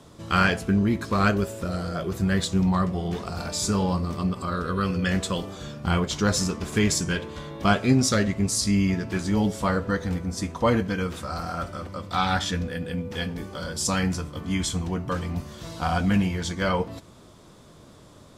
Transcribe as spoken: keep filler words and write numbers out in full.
Uh, it's been reclad with uh, with a nice new marble uh, sill on the, on the, or around the mantle, uh, which dresses up the face of it. But inside you can see that there's the old fire brick, and you can see quite a bit of, uh, of, of ash and, and, and, and uh, signs of, of use from the wood burning uh, many years ago.